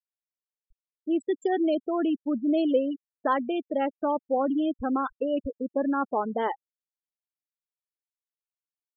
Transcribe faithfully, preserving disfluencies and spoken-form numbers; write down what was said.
इस झरने धोड़ी पुज्जने लेई साढ़े त्रै सौ पौड़ियें थमां हेठ उतरना पौंदा ऐ।